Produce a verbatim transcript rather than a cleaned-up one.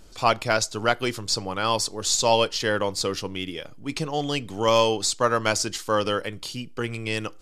podcast directly from someone else or saw it shared on social media. We can only grow, spread our message further, and keep bringing in